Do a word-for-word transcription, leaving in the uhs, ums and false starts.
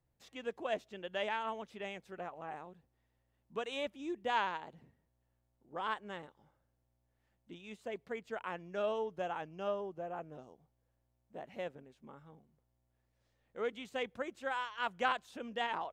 ask you the question today. I don't want you to answer it out loud. But if you died right now, do you say, preacher, I know that I know that I know that heaven is my home? Or would you say, preacher, I, I've got some doubt.